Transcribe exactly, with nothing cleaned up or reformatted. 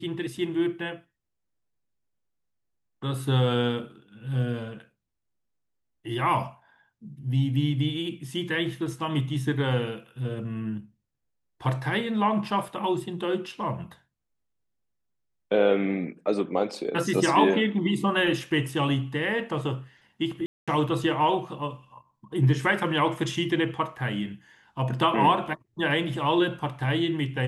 interessieren würde. Das, äh, äh, ja, wie, wie, wie sieht eigentlich das da mit dieser äh, ähm, Parteienlandschaft aus in Deutschland? Ähm, also meinst du Das jetzt, ist dass ja auch wir, irgendwie so eine Spezialität. Also ich, ich schaue das ja auch, äh, in der Schweiz haben wir auch verschiedene Parteien, aber da hm, arbeiten ja eigentlich alle Parteien mit